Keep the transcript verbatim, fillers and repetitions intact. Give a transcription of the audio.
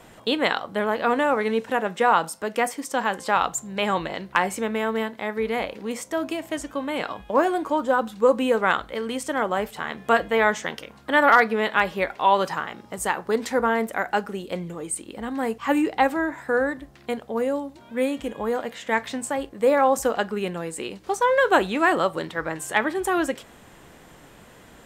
email. They're like, oh no, we're gonna be put out of jobs. But guess who still has jobs? Mailmen. I see my mailman every day. We still get physical mail. Oil and coal jobs will be around, at least in our lifetime, but they are shrinking. Another argument I hear all the time is that wind turbines are ugly and noisy. And I'm like, have you ever heard an oil rig, an oil extraction site? They are also ugly and noisy. Plus, I don't know about you, I love wind turbines. Ever since I was a kid,